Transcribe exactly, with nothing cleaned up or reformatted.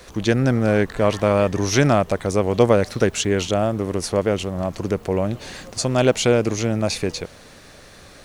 W Grudziennym każda drużyna taka zawodowa, jak tutaj przyjeżdża do Wrocławia, że na Tour de Pologne, to są najlepsze drużyny na świecie.